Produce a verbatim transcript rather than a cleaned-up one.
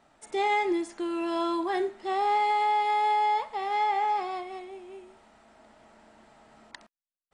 Stand this growing pain.